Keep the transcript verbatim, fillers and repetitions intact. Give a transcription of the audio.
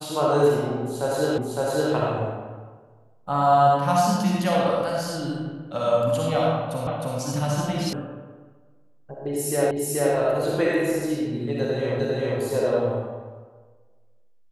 是马德廷，他是他是韩国。啊、他是尖叫的，但是呃不重要，总总之他是被吓的。他被吓被吓到，他是被电视机里面的那种的那种吓到吗？